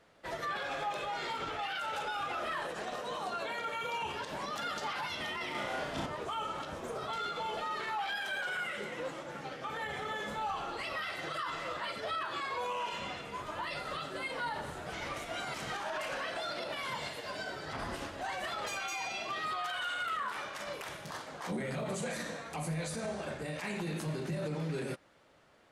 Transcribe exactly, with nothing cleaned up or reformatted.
Oké, okay, help ons weg. Af en herstel. Het einde van de derde ronde.